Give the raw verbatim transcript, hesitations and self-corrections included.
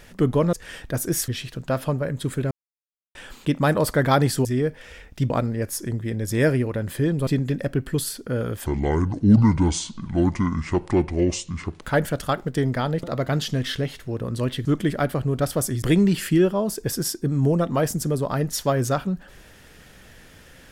begonnen. Das ist Geschichte und davon war ihm zu viel da. Geht mein Oscar gar nicht so sehe, die an jetzt irgendwie in der Serie oder einen Film, sondern den, den Apple Plus äh, verleihen, ohne dass, Leute, ich habe da draußen, ich habe keinen Vertrag mit denen, gar nicht, aber ganz schnell schlecht wurde und solche wirklich einfach nur das, was ich bringe, nicht viel raus. Es ist im Monat meistens immer so ein, zwei Sachen.